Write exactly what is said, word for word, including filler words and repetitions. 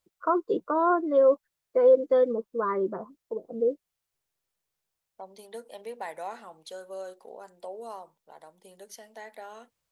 Con chỉ có nêu cho em tên một vài bài hát của bạn đi. Đông Thiên Đức, em biết bài Đóa Hồng Chơi Vơi của anh Tú không? Là Đông Thiên Đức sáng tác đó.